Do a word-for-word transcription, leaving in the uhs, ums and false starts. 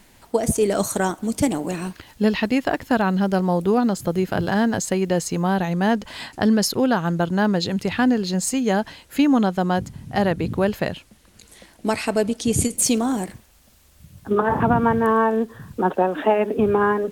وأسئلة أخرى متنوعة. للحديث أكثر عن هذا الموضوع نستضيف الآن السيدة سمار عماد المسؤولة عن برنامج امتحان الجنسية في منظمة Arabic Welfare. مرحبا بك ست سمار. مرحبا منال، مساء الخير إيمان.